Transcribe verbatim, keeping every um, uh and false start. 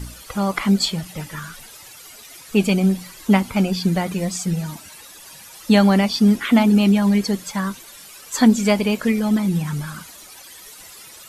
더 감추었다가 이제는 나타내신 바 되었으며 영원하신 하나님의 명을 조차 선지자들의 글로 말미암아